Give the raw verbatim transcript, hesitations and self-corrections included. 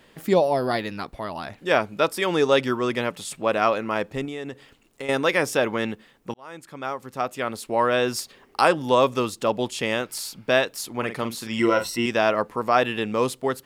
I feel all right in that parlay. Yeah, that's the only leg you're really going to have to sweat out, in my opinion. And like I said, when the lines come out for Tatiana Suarez, I love those double chance bets when, when it comes, comes to the U F C that are provided in most sports